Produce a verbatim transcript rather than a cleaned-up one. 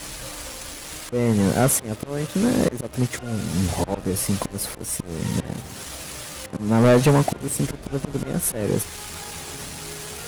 Bem, assim, atualmente não é exatamente um, um hobby, assim, como se fosse, né? Na verdade é uma coisa assim que eu tô levando bem a sério.